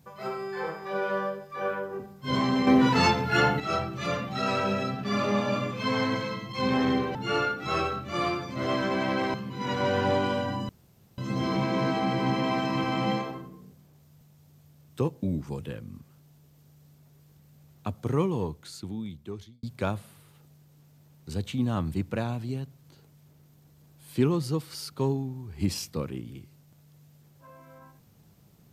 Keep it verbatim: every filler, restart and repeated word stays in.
To úvodem. A prolog svůj doříkav začínám vyprávět filozofskou historii.